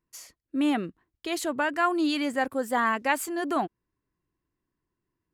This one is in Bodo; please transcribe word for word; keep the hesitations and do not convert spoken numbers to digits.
मेम, केशवआ गावनि इरेजारखौ जागासिनो दं।